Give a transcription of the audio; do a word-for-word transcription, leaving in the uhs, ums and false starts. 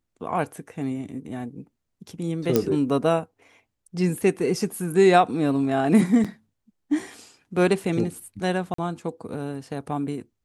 Artık hani yani iki bin yirmi beş Tövbe. yılında da cinsiyet eşitsizliği yapmayalım yani. Böyle Çok feministlere falan çok e, şey yapan bir